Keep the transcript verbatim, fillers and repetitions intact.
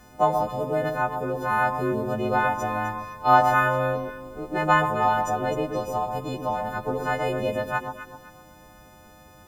ขอขอโทษด้วยนะครับคุณลูกค้าคือพอดีว่าจะเอ่อทางแม่บ้านของเราจะไม่ได้ตรวจสอบให้ดีก่อนนะครับคุณลูกค้าใจเย็นนะครับ